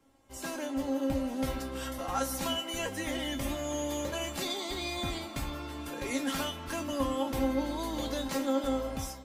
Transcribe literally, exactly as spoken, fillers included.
سرمون از من یه دیوونگی این حق ما بوده هست